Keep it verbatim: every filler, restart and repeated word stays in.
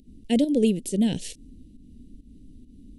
I don't believe it's enough.